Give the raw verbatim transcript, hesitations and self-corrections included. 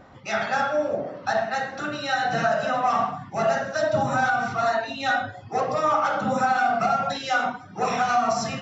اعلموا أن الدنيا دائرة ولذتها فانية وطاعتها باقية وحاصلة